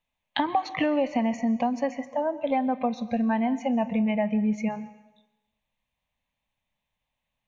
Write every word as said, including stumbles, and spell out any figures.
Ambos clubes en ese entonces estaban peleando por su permanencia en la primera división.